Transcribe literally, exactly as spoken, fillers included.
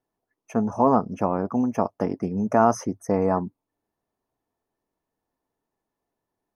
盡可能在工作地點加設遮陰